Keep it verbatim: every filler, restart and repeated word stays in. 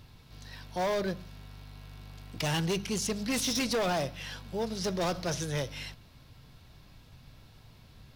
और गांधी की सिंप्लिसिटी जो है वो मुझे बहुत पसंद है।